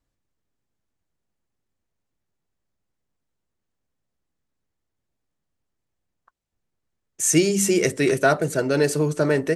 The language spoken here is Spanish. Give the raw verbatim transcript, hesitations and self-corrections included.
Sí, sí, estoy, estaba pensando en eso justamente